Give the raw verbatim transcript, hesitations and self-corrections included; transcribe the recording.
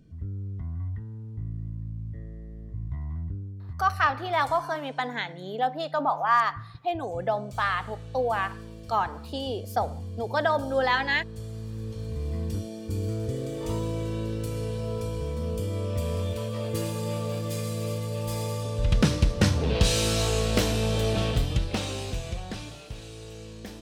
ก็คราวที่แล้วก็เคยมีปัญหานี้แล้วพี่ก็บอกว่าให้หนูดมปลาทุกตัวก่อนที่ส่งหนูก็ดมดูแล้วนะ